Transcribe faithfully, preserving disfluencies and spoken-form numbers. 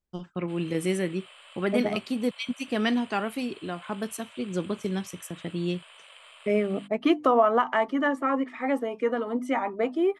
السفر واللذاذة دي، وبعدين طبعًا. أكيد إن أنتِ كمان هتعرفي لو حابة تسافري تضبّطي لنفسِك سفريات. أيوه، أكيد طبعًا، لأ أكيد هاساعدِك في حاجة زي كده لو أنتِ عاجباكِ،